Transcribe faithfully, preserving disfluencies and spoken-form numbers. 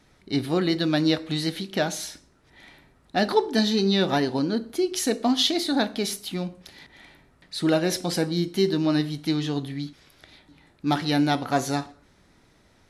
et voler de manière plus efficace. Un groupe d'ingénieurs aéronautiques s'est penché sur la question, sous la responsabilité de mon invité aujourd'hui, Mariana Braza.